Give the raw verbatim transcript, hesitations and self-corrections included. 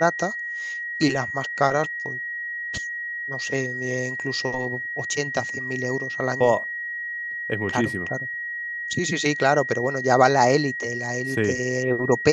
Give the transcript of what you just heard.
baratas y las más caras, pues, no sé, incluso ochenta, cien mil euros al año. Oh, es muchísimo. Claro, claro. Sí, sí, sí, claro, pero bueno, ya va la élite, la élite sí. europea.